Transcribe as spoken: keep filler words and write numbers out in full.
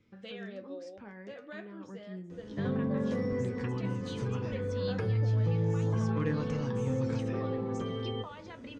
variable that represents the number of students. それはただ身を任せ。Que pode abrir